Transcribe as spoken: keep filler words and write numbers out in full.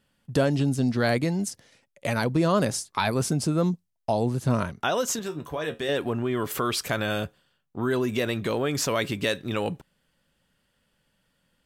Dungeons and Dragons. And I'll be honest, I listen to them all the time. I listened to them quite a bit when we were first kind of really getting going, so I could get, you know, a